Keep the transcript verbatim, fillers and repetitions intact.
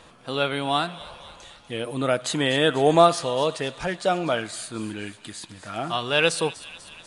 Hello everyone. 예, 오늘 아침에 로마서 제팔 장 말씀을 읽겠습니다. Uh, let us open